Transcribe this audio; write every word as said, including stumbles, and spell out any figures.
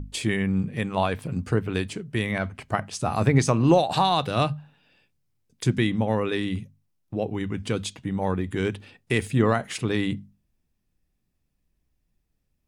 fortune in life and privilege of being able to practice that. I think it's a lot harder to be morally, what we would judge to be morally good, if you're actually